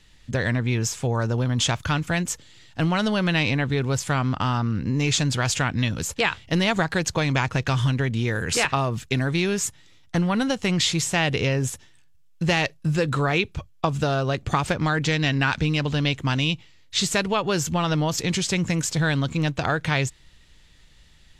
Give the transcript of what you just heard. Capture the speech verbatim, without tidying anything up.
their interviews for the Women's Chef Conference. And one of the women I interviewed was from um, Nation's Restaurant News. Yeah. And they have records going back like one hundred years yeah. of interviews. And one of the things she said is that the gripe of the like profit margin and not being able to make money, she said what was one of the most interesting things to her in looking at the archives